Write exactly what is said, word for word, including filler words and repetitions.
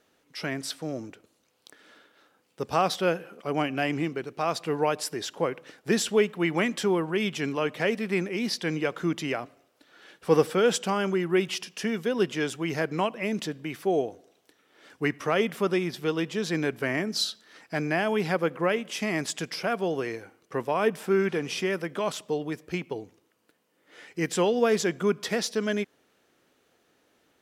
transformed. The pastor, I won't name him, but the pastor writes this, quote, "This week we went to a region located in eastern Yakutia. For the first time we reached two villages we had not entered before. We prayed for these villages in advance, and now we have a great chance to travel there, provide food and share the gospel with people. It's always a good testimony